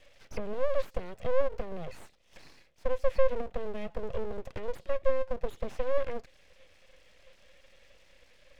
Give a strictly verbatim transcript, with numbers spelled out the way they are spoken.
Zo noem bestaat en wat dan is. Soms is er een dan werk om iemand aanspraak maken op een speciale uit.